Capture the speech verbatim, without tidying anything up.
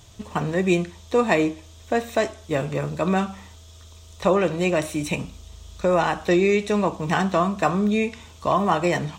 群裏邊都係忽忽揚揚咁樣討論呢個事情。佢話對於中國共產黨敢於講話嘅人